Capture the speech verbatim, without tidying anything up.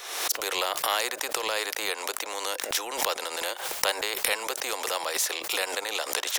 ബിർള ആയിരത്തി തൊള്ളായിരത്തി എൺപത്തി മൂന്ന് ജൂൺ പതിനൊന്നിന് തൻ്റെ എൺപത്തി ഒമ്പതാം വയസ്സിൽ ലണ്ടനിൽ അന്തരിച്ചു.